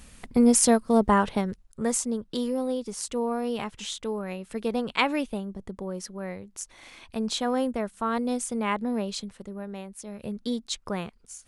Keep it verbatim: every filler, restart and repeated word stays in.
in a circle about him, listening eagerly to story after story, forgetting everything but the boy's words, and showing their fondness and admiration for the romancer in each glance.